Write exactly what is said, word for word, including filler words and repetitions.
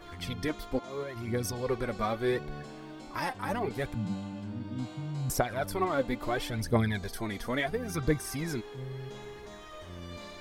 She dips below it, he goes a little bit above it. I, I don't get the... That's one of my big questions going into twenty twenty. I think this is a big season.